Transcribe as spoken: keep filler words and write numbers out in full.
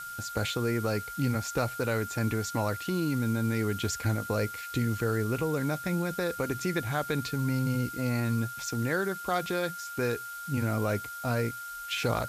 especially like, you know, stuff that I would send to a smaller team and then they would just kind of like do very little or nothing with it. But it's even happened to me in some narrative projects that, you know, like I shot